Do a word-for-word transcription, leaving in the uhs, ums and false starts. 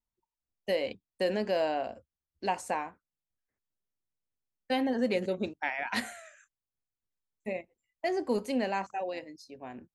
对的那个拉沙，但那个是连锁品牌啦。对，但是古晋的拉沙我也很喜欢。